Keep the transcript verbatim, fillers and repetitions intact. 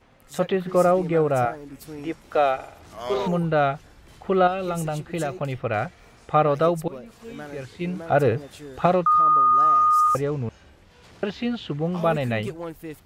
छत्तीसगढ़आव गेवरा, दिपका, कुसमुंडा खुला लांदां खैला खनिफोरा भारतआव बयनिख्रुइ देरसिन आरो भारतआव देरसिन सुबुं बानायनाय